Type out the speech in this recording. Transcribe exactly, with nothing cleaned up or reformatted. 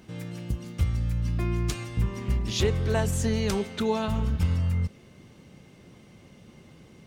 J'ai placé en toi